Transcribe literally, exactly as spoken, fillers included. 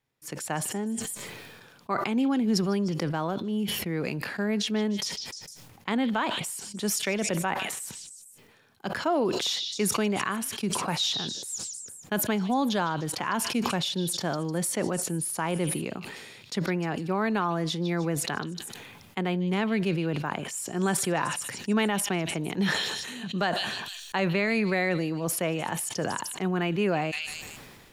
success in, or anyone who's willing to develop me through encouragement and advice, just straight up advice. A coach is going to ask you questions. That's my whole job, is to ask you questions to elicit what's inside of you, to bring out your knowledge and your wisdom. And I never give you advice unless you ask. You might ask my opinion, but I very rarely will say yes to that. And when I do, I